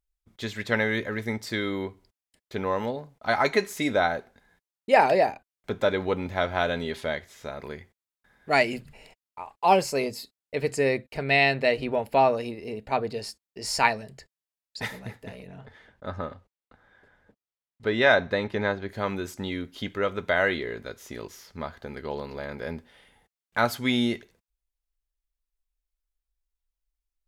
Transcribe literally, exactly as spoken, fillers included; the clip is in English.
just return every, everything to to normal. I, I could see that. Yeah, yeah. But that it wouldn't have had any effect, sadly. Right. Honestly, it's if it's a command that he won't follow, he, he probably just is silent. Something like that, you know? Uh-huh. But yeah, Denkin has become this new keeper of the barrier that seals Macht in the Golden Land. And as we